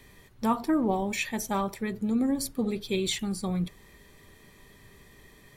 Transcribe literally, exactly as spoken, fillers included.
Doctor Walsh has authored numerous publications on